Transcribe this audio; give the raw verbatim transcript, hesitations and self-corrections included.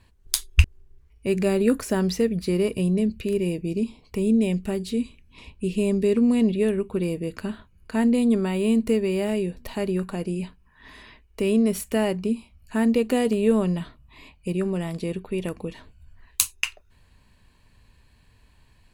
Egaari y'okushambisa ebigyere eine emipiira ebiri teine empagi ihembe rimwe niryo ririkureebeka kandi enyuma y'entebe yaayo tihariyo kariya teine sitaadi kandi egaari yoona eri omu rangi erikwiragura.